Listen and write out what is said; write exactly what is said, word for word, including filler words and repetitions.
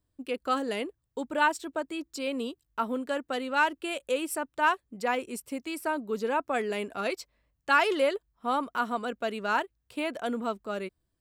के कहलनि उपराष्ट्रपति चेनी आ हुनकर परिवार के एहि सप्ताह जाहि स्थिति सँ गुजरय पड़लनि अछि ताहि लेल हम आ हमर परिवार खेद अनुभव करैत